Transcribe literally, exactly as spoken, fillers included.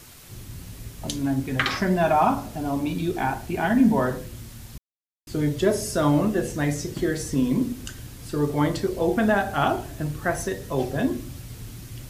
And I'm going to trim that off, and I'll meet you at the ironing board. So we've just sewn this nice secure seam. So we're going to open that up and press it open.